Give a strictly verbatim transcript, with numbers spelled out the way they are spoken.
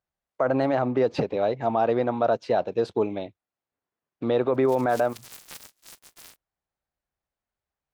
पढ़ने में हम भी अच्छे थे भाई, हमारे भी नंबर अच्छे आते थे स्कूल में। मेरे को भी वो मैडम।